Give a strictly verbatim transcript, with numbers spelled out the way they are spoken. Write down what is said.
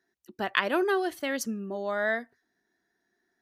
but I don't know if there's more